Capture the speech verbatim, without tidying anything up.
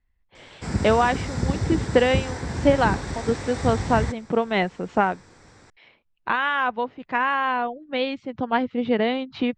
Eu acho muito estranho, sei lá, quando as pessoas fazem promessas, sabe? Ah, vou ficar um mês sem tomar refrigerante